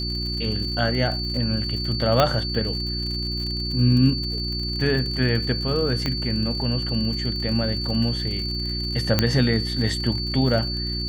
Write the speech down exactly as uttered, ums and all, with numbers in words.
el área en el que tú trabajas, pero mm, te, te, te puedo decir que no conozco mucho el tema de cómo se establece la, la estructura